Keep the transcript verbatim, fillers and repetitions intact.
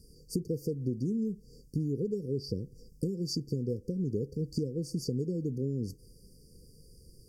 sous-préfète de Digne, puis Robert Rochat, un récipiendaire parmi d'autres qui a reçu sa médaille de bronze.